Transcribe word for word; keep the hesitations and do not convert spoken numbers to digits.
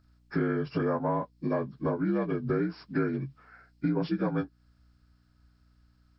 que se llama La, la vida de Dave Gale. Y básicamente